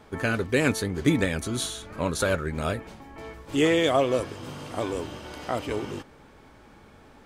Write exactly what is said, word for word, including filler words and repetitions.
The kind of dancing that he dances on a Saturday night. Yeah, I love it. I love it. I sure do.